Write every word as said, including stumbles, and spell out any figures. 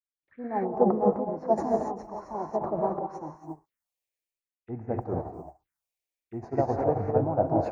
prix ont augmenté de soixante-quinze pour cent à quatre-vingts pour cent. Exactement. Et cela reflète vraiment la tension